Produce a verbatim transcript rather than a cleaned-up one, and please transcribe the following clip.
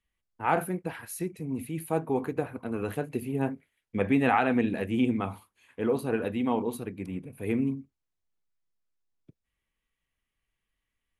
عارف أنت حسيت إن في فجوة كده إحنا- أنا دخلت فيها ما بين العالم القديم أو الأسر القديمة والأسر الجديدة، فاهمني؟